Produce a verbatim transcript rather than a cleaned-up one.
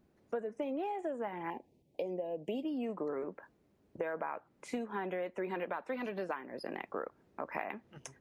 But the thing is, is that in the B D U group, there are about two hundred, three hundred, about three hundred designers in that group. Okay. Mm-hmm.